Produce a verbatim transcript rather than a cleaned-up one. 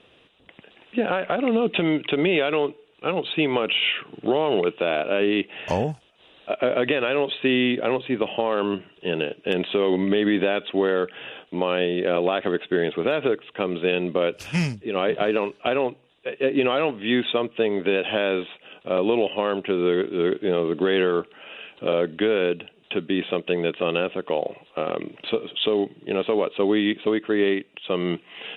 Yeah, I, I don't know. To to me, I don't I don't see much wrong with that. I oh. I, again, I don't see I don't see the harm in it, and so maybe that's where my uh, lack of experience with ethics comes in. But you know, I, I don't I don't you know I don't view something that has a little harm to the, the you know the greater uh, good to be something that's unethical. Um, so, so you know, so what? So we so we create some